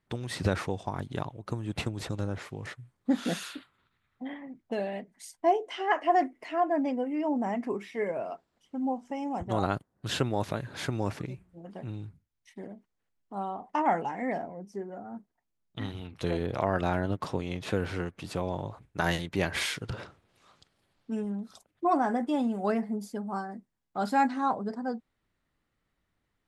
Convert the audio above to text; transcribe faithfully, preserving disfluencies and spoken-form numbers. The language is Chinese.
东西在说话一样，我根本就听不清他在说什么。对，哎，他他的他的那个御用男主是是墨菲吗？叫诺兰是墨菲，是墨菲。对对，嗯是呃爱尔兰人，我记得。嗯，对，对，爱尔兰人的口音确实是比较难以辨识的。嗯，诺兰的电影我也很喜欢，呃，虽然他我觉得他的